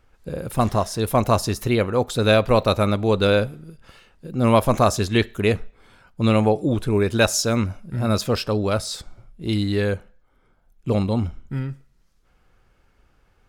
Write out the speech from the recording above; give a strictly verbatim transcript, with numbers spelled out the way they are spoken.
fantastiskt, fantastiskt trevlig också. Där jag pratat henne både när hon var fantastiskt lycklig och när hon var otroligt ledsen. Mm. Hennes första O S i London. Mm.